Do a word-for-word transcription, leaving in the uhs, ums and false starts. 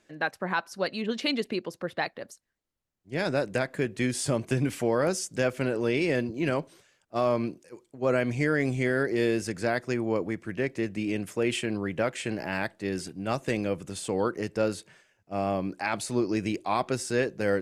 And that's perhaps what usually changes people's perspectives. Yeah, that, that could do something for us, definitely. And, you know, um, what I'm hearing here is exactly what we predicted. The Inflation Reduction Act is nothing of the sort. It does um, absolutely the opposite. There,